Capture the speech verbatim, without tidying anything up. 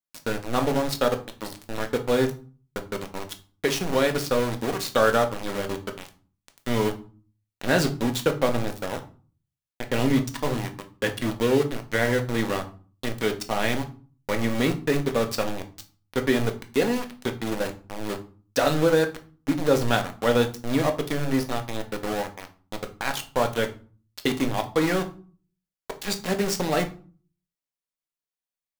the number one startup marketplace, the most efficient way to sell your startup when you're ready to move. And as a bootstrap product myself, I can only tell you that you will invariably run into a time when you may think about selling it. Could be in the beginning, could be like when you're done with it, it doesn't matter. Whether it's new opportunities knocking at the door, or the past project taking off for you, or just having some life